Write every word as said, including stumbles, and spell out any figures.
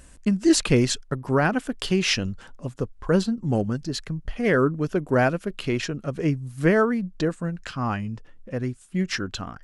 In this case, a gratification of the present moment is compared with a gratification of a very different kind at a future time.